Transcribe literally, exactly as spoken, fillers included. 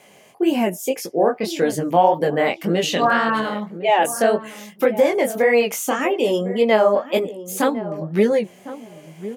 We had six orchestras involved in that commission. Wow. Yeah, wow. So for them, it's very exciting, you know, and some really